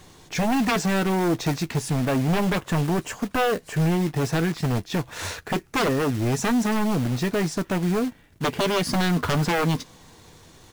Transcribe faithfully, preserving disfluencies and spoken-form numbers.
주미대사로 재직했습니다. 이명박 정부 초대 주미대사를 지냈죠. 그때 예산 상황에 문제가 있었다고요? 네, 케이비에스는 감사원이